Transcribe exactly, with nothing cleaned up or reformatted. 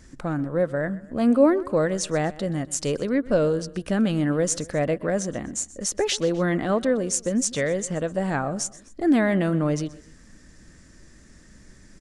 Upon the river, Llangorren Court is wrapped in that stately repose, becoming an aristocratic residence, especially where an elderly spinster is head of the house, and there are no noisy